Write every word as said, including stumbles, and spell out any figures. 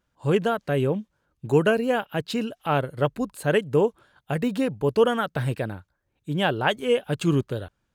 ᱦᱚᱭᱫᱟᱜ ᱛᱟᱭᱚᱢ ᱜᱚᱰᱟ ᱨᱮᱭᱟᱜ ᱟᱹᱪᱤᱞ ᱟᱨ ᱨᱟᱹᱯᱩᱫ ᱥᱟᱨᱮᱡ ᱫᱚ ᱟᱹᱰᱤᱜᱮ ᱵᱚᱛᱚᱨᱟᱱᱟᱜ ᱛᱟᱦᱮᱸ ᱠᱟᱱᱟ ᱾ ᱤᱧᱟᱹᱜ ᱞᱟᱡᱽ ᱮ ᱟᱹᱪᱩᱨ ᱩᱛᱟᱹᱨᱟ ᱾